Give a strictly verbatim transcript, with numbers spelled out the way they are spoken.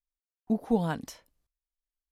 ukurant